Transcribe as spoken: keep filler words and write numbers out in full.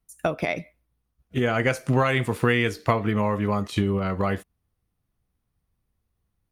okay. Yeah, I guess writing for free is probably more if you want to uh, write.